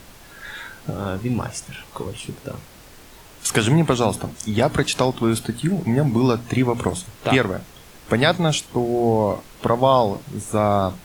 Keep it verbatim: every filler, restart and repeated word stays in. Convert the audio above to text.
Вимастер, Ковальчук, да. Скажи мне, пожалуйста, я прочитал твою статью, у меня было три вопроса. Да. Первое. Понятно, что провал за